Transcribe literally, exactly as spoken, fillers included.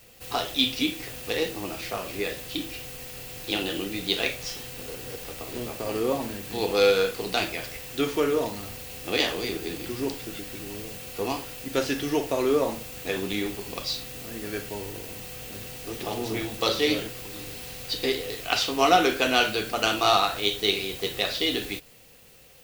à Iquique, après, on a chargé à Iquique, et on est revenu direct, euh, pas par, non, par le Horn, pour, euh, pour Dunkerque. Deux fois le Horn. Oui, ah, oui, oui, oui. Toujours, toujours, toujours. Comment? Il passait toujours par le Horn. Mais vous dites où pour passer? Il n'y avait pas... Quand vous voulez vous passer, à ce moment-là, le canal de Panama était, était percé depuis